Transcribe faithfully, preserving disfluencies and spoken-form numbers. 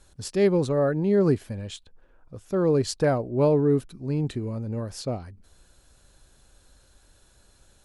The stables are nearly finished, a thoroughly stout, well-roofed lean-to on the north side.